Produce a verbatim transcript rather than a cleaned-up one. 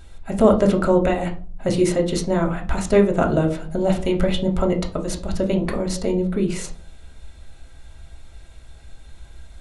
I thought little Colbert, as you said just now, had passed over that love and left the impression upon it of a spot of ink or a stain of grease.